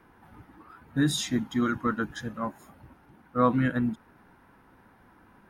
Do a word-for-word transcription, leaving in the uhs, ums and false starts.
His scheduled production of "Romeo and Juliet".